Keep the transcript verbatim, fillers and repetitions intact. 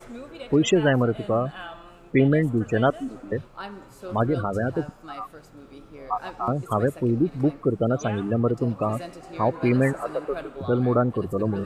पयशे जाय मरे तुका पेमेंट दिवचे नात म्हटले मागीर हांवें आतां हांवें पयलींच बूक करतना सांगिल्लें मरे तुमकां हांव पेमेंट आतां टोटल मोडान करतलो म्हणून